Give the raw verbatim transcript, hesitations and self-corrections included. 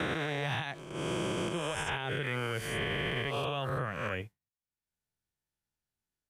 What's happening with well currently?